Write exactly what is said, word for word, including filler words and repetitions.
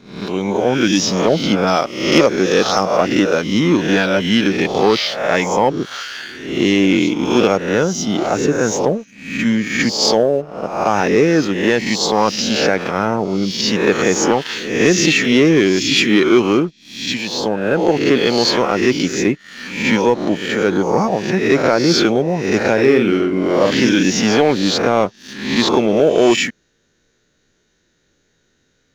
une grande décision qui va, qui va peut-être impacter ta vie ou bien la vie de tes proches, par exemple. Et il faudra bien, si à cet instant, tu, tu te sens pas à l'aise ou bien tu te sens un petit chagrin ou une petite dépression, même si tu es, euh, si tu es heureux, si tu te sens n'importe quelle émotion avec X C, tu vas, pour, tu vas devoir en fait décaler ce moment, décaler le, la prise de décision jusqu'à, jusqu'au moment où tu